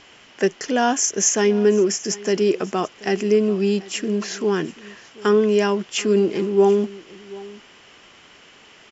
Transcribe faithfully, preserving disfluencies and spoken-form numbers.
The class assignment was to study about Adelene Wee Chin Suan, Ang Yau Choon and Wong